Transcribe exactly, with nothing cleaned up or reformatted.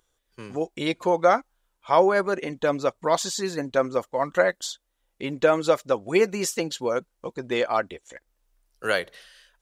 वो एक होगा. However, in terms of processes, in terms of contracts, in terms of the way these things work, okay, they are different. Right.